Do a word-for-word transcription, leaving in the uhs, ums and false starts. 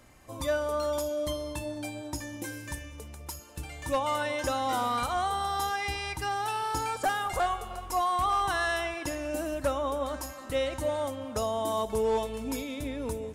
dâu gọi đò ơi, cớ sao không có ai đưa đò để con đò buồn hiu